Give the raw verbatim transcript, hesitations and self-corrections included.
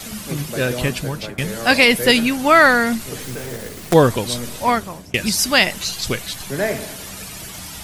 uh, catch more chicken. Okay, so you were... Oracles. Oracles. Yes. You switched. Switched. Renee.